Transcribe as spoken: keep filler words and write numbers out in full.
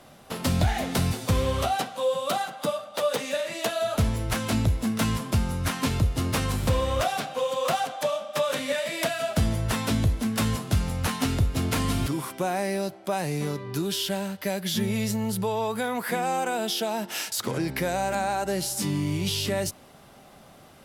Поет, поет душа, как жизнь с Богом хороша, сколько радости и счастья.